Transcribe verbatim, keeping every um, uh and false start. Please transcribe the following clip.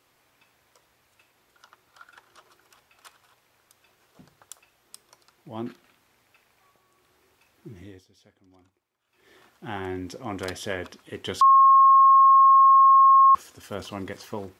One, and here's the second one. And Andre said it just if the first one gets full.